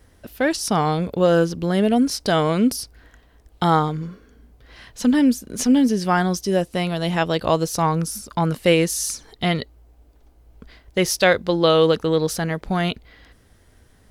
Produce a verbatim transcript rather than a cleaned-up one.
The first song was Blame It on the Stones. Um, sometimes sometimes these vinyls do that thing where they have like all the songs on the face and they start below like the little center point.